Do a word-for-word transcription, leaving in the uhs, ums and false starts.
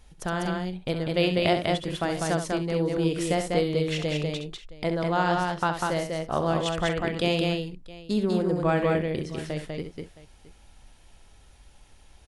time and a vain effort to find something that will be accepted in exchange, and the loss offsets a large part of the gain, even when the barter is effective.